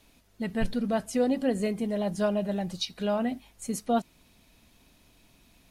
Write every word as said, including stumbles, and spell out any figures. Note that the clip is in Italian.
Le perturbazioni presenti nella zona dell'anticiclone si spostano